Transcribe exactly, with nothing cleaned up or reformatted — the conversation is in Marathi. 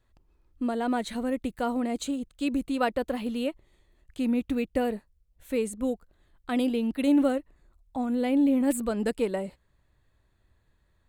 मला माझ्यावर टीका होण्याची इतकी भीती वाटत राहिलीये की मी ट्विटर, फेसबुक आणि लिंक्डइनवर ऑनलाइन लिहिणंच बंद केलंय.